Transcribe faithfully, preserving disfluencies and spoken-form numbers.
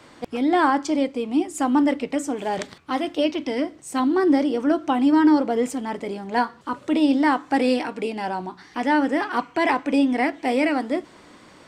எல்லா ஆச்சரியத்தையுமே சம்பந்தர் கிட்ட சொல்றாரு. அதை கேட்டுட்டு சம்பந்தர் எவ்வளோ பணிவான ஒரு பதில் சொன்னார் தெரியுங்களா? அப்படி இல்லை அப்பரே அப்படின்னாராமா. அதாவது அப்பர் அப்படிங்கிற பெயரை வந்து